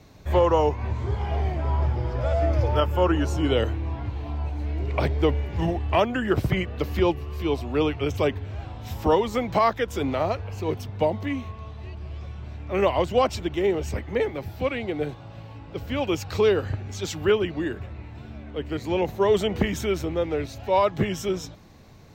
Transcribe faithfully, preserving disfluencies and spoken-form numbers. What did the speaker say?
Photo, that photo you see there, like the under your feet, the field feels really, it's like frozen pockets and not, so it's bumpy. I don't know, I was watching the game, it's like, man, the footing and the, the field is clear. It's just really weird. Like there's little frozen pieces and then there's thawed pieces.